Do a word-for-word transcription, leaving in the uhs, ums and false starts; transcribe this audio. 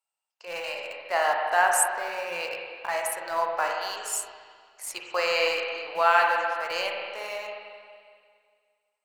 que te adaptaste a este nuevo país, si fue igual o diferente.